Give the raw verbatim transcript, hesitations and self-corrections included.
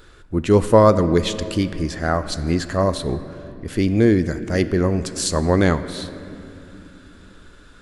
Would your father wish to keep his house and his castle if he knew that they belonged to someone else?